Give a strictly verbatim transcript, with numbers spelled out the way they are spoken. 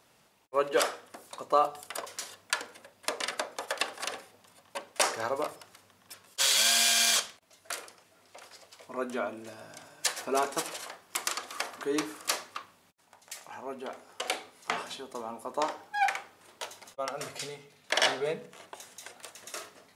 رجع قطع كهرباء، نرجع الفلاتر كيف، راح نرجع اخر شيء طبعا القطع. طبعا عندك هني جيبين